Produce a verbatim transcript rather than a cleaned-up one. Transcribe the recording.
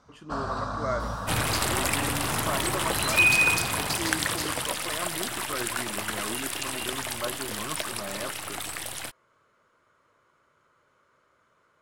continuou na McLaren. Ele saiu da McLaren porque ele começou a apanhar muito para as Williams, né? A Williams, se não me engano, de mais de Mansell na época.